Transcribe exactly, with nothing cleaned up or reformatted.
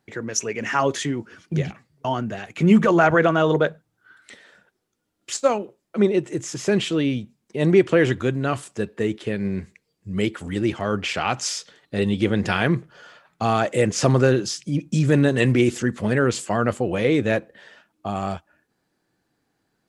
or miss league and how to yeah. get on that. Can you elaborate on that a little bit? So, I mean, it, it's essentially N B A players are good enough that they can make really hard shots at any given time. Uh, and some of the, even an N B A three pointer is far enough away that uh,